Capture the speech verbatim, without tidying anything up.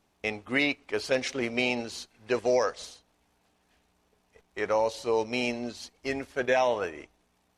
in Greek essentially means divorce. It also means infidelity.